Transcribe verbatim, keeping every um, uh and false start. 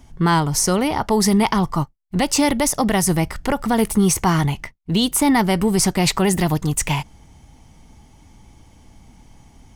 Málo soli a pouze nealko. Večer bez obrazovek pro kvalitní spánek. Více na webu Vysoké školy zdravotnické.